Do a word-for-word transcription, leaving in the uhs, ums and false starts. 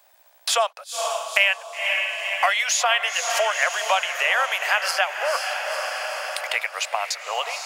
something. And are you signing it for everybody there? I mean, how does that work? You're taking responsibility?